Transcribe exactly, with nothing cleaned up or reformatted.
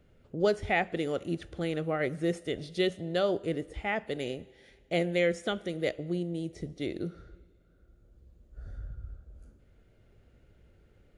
what's happening on each plane of our existence. Just know it is happening, and there's something that we need to do.